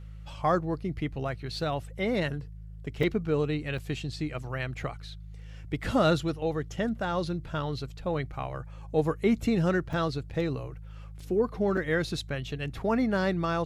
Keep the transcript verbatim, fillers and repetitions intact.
hardworking people like yourself and the capability and efficiency of Ram trucks. Because with over ten thousand pounds of towing power, over eighteen hundred pounds of payload, four-corner air suspension, and twenty-nine mile